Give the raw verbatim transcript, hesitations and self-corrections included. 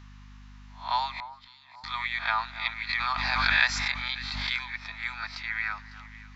all will slow you down, and we do not have the best technique to deal with the new material.